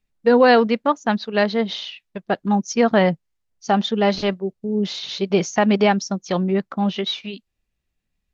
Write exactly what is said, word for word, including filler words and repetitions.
Ben ouais, au départ, ça me soulageait, je peux pas te mentir, euh, ça me soulageait beaucoup. J'ai des- ça m'aidait à me sentir mieux quand je suis